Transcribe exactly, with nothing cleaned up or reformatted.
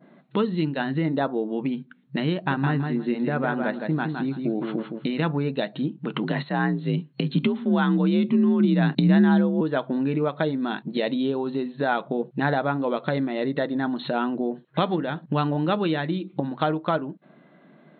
Mpozzi nga nze ndaba obubi naye amazzi nze ndaba nga si masiikuufu era bwe gati bwe tugasanze. Ekituufu Wango yeetunuulira era n'alowooza ku ngeri Wakayima yali yeewozezzaako n'alaba nga Wakayima yali talina musango. Wabula Wango nga bwe yali omukalukalu